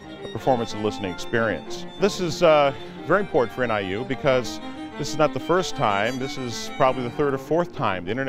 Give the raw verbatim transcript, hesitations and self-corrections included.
performance and listening experience. This is uh, very important for N I U because this is not the first time, this is probably the third or fourth time the Internet